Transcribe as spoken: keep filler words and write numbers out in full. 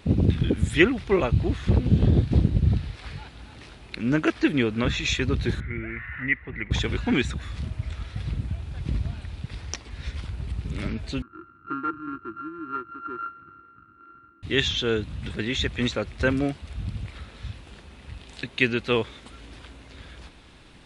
Wielu Polaków negatywnie odnosi się do tych niepodległościowych pomysłów. Co jeszcze dwadzieścia pięć lat temu, kiedy to